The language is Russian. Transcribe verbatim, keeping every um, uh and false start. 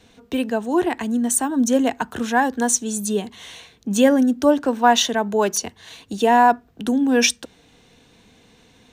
Переговоры, они на самом деле окружают нас везде. Дело не только в вашей работе. Я думаю, что